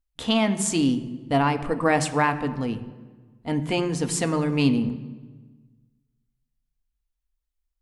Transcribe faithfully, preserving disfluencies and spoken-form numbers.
can see that I progress rapidly, and things of similar meaning.